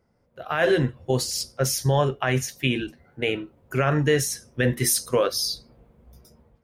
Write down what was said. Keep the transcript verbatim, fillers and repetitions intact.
The island hosts a small ice field named Grandes Ventisqueros.